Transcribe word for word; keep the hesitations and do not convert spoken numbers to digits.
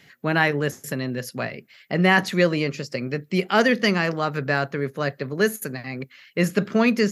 when I listen in this way. And that's really interesting. That the other thing I love about the reflective listening is the point is